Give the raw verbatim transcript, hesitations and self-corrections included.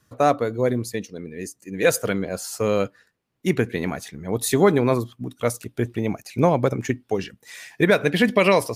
стартапы, говорим с венчурными инвесторами, с и предпринимателями. Вот сегодня у нас будет как раз-таки предприниматель, но об этом чуть позже. Ребят, напишите, пожалуйста,